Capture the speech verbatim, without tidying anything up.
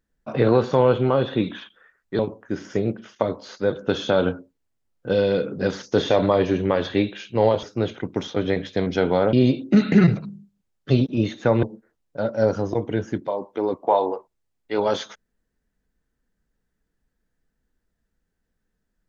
Em relação aos mais ricos, eu que sim, que de facto se deve taxar, eh, deve-se taxar mais os mais ricos, não acho que nas proporções em que estamos agora. E, e, e especialmente a, a razão principal pela qual eu acho que